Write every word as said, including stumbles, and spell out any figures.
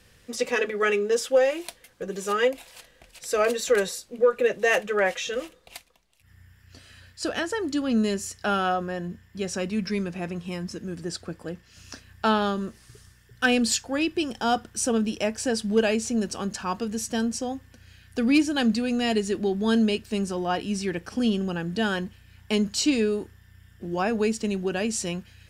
seems to kind of be running this way, or the design. So I'm just sort of working it that direction. So as I'm doing this, um, and yes, I do dream of having hands that move this quickly, um, I am scraping up some of the excess wood icing that's on top of the stencil. The reason I'm doing that is it will, one, make things a lot easier to clean when I'm done, and two, why waste any wood icing?